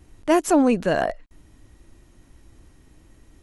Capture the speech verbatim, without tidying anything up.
That's only the